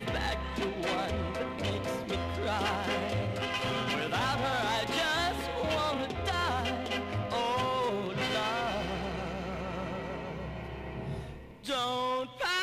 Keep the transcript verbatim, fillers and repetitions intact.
back to one that makes me cry. Without her I just wanna die. Oh, love, don't pass.